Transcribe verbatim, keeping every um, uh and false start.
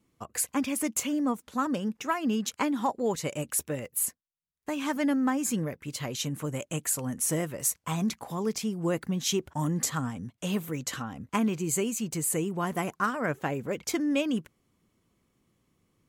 and has a team of plumbing, drainage and hot water experts. They have an amazing reputation for their excellent service and quality workmanship on time, every time, and it is easy to see why they are a favourite to many people.